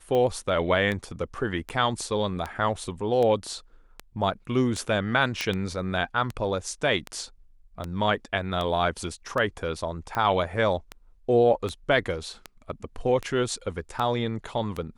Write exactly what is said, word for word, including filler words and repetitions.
force their way into the Privy Council and the House of Lords, might lose their mansions and their ample estates, and might end their lives as traitors on Tower Hill, or as beggars at the porches of Italian convents.